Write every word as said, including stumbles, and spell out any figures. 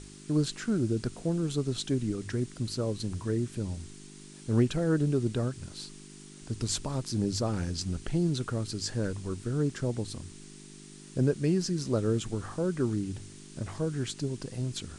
It was true that the corners of the studio draped themselves in gray film and retired into the darkness, that the spots in his eyes and the pains across his head were very troublesome, and that Maisie's letters were hard to read and harder still to answer.